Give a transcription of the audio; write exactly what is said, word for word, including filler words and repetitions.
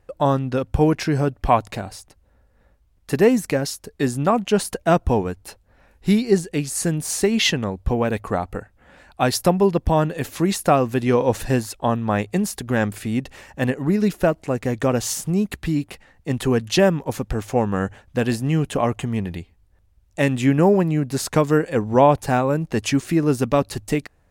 on the Poetryhood podcast. Today's guest is not just a poet, he is a sensational poetic rapper. I stumbled upon a freestyle video of his on my Instagram feed, and it really felt like I got a sneak peek into a gem of a performer that is new to our community. And you know when you discover a raw talent that you feel is about to take